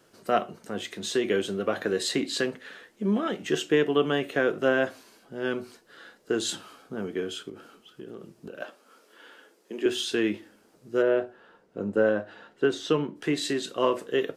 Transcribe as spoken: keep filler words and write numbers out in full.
That, as you can see, goes in the back of this heatsink. You might just be able to make out there, um, there's, there we go, so, there. You can just see there and there, there's some pieces of it